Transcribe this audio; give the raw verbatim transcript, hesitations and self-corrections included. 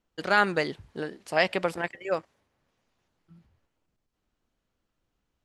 El Rumble. ¿Sabes qué personaje digo?